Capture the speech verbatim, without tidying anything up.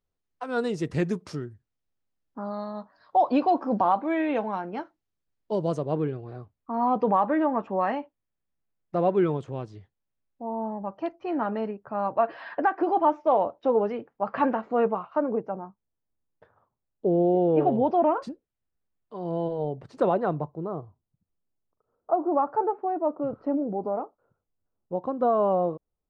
하면은 이제 데드풀. 아, 어, 이거 그 마블 영화 아니야? 어, 맞아. 마블 영화야. 아, 너 마블 영화 좋아해? 나 마블 영화 좋아하지. 와, 막 캡틴 아메리카. 막, 나 그거 봤어. 저거 뭐지? 와칸다 포에버 하는 거 있잖아. 이거 오, 뭐더라? 진, 어, 진짜 많이 안 봤구나. 아, 그 와칸다 포에버 그 제목 뭐더라? 와칸다